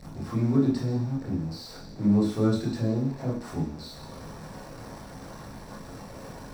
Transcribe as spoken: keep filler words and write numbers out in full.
If we would attain happiness, we must first attain helpfulness.